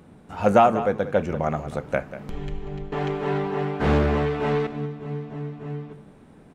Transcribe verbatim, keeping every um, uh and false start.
हजार रुपए तक का जुर्माना हो सकता है।